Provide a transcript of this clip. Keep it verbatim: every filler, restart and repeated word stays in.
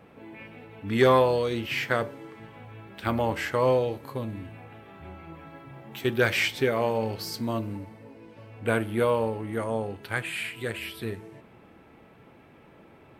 بیا ای شب تماشا کن که دشت آسمان دریای آتش گشته.